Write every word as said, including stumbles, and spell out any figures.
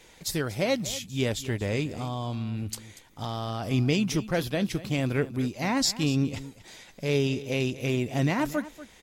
It's their heads yesterday. Um, uh, a major presidential candidate re-asking a, a, a an African